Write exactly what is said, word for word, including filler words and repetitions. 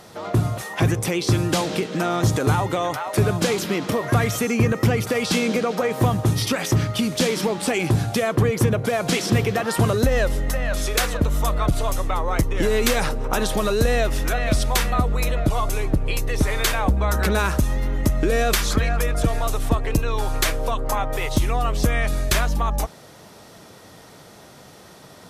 Hesitation, don't get none, still I'll go to the basement, put Vice City in the PlayStation, get away from stress, keep J's rotating, dab rigs and a bad bitch naked, I just wanna live. See, that's what the fuck I'm talking about right there. Yeah, yeah, I just wanna live. Let me smoke my weed in public, eat this In-N-Out burger. Can I live? Sleep until motherfucking noon and fuck my bitch, you know what I'm saying? That's my